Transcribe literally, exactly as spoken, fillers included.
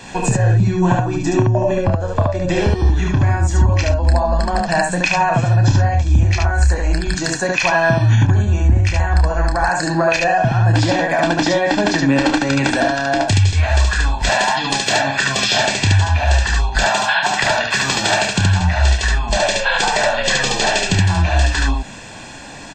We'll tell you how we do what we motherfucking do. You ground zero level while I'm up past the clouds. I'm a tracky in mindset and you just a clown. Bringing it down but I'm rising right up. I'm a jerk, I'm a jerk, put your middle fingers up. Yeah, I'm cool guy, you a damn cool shit. I got a cool girl, I got a cool babe. I got a cool babe, I got a cool babe. I got a cool